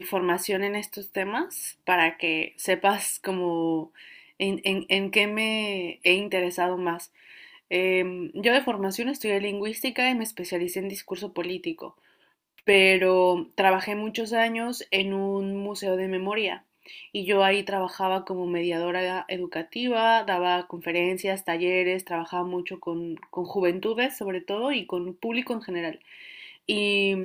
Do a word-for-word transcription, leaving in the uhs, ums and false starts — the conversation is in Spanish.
información en estos temas para que sepas como en, en, en qué me he interesado más. Eh, yo de formación estudié lingüística y me especialicé en discurso político, pero trabajé muchos años en un museo de memoria y yo ahí trabajaba como mediadora educativa, daba conferencias, talleres, trabajaba mucho con, con juventudes sobre todo y con público en general. Y